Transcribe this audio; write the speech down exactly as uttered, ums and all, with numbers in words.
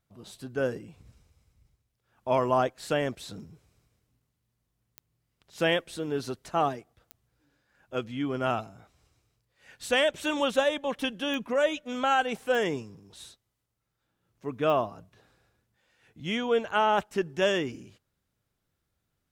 us today are like Samson. Samson is a type of you and I. Samson was able to do great and mighty things for God. You and I today